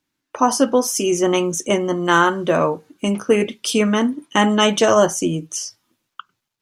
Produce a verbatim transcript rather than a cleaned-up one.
Possible seasonings in the naan dough include cumin and nigella seeds.